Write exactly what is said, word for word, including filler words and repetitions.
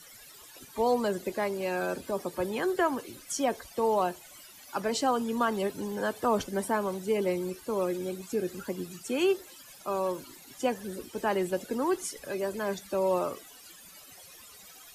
полное затыкание ртов оппонентам. Те, кто обращал внимание на то, что на самом деле никто не агитирует выходить детей, тех пытались заткнуть. Я знаю, что